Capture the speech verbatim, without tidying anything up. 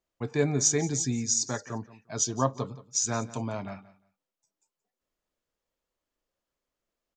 within the same disease spectrum as eruptive xanthomata.